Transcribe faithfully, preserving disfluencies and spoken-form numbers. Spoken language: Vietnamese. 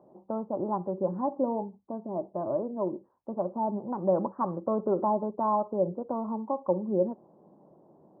Tôi sẽ đi làm từ thiện hết luôn, tôi sẽ tới ngủ, tôi sẽ xem những mảnh đời bất hạnh của tôi tự tay tôi cho tiền chứ tôi hông có cống hiến